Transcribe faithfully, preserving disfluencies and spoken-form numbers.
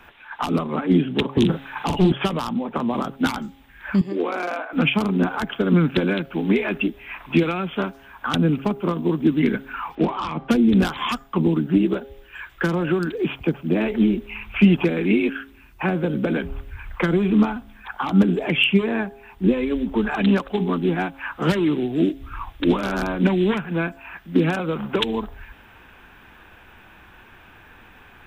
على الرئيس بورقيبة، أقول سبع مؤتمرات نعم، ونشرنا أكثر من ثلاثمائة دراسة عن الفترة البورقيبية، وأعطينا حق بورقيبة كرجل استثنائي في تاريخ هذا البلد، كاريزما، عمل أشياء لا يمكن أن يقوم بها غيره، ونوهنا بهذا الدور